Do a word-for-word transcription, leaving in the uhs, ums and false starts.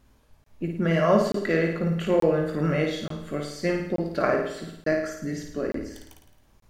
It may also carry control information for simple types of text displays.